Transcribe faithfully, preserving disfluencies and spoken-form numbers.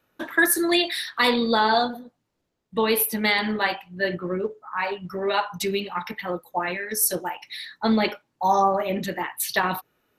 Personally, I love Boyz two Men, like the group. I grew up doing a cappella choirs, so like I'm like all into that stuff.